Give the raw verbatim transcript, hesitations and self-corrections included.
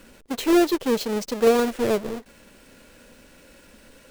The true education is to go on forever.